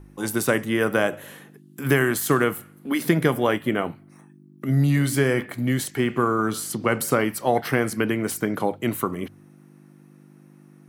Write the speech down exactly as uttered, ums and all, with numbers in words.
is this idea that there's sort of, we think of like, you know, music, newspapers, websites, all transmitting this thing called information.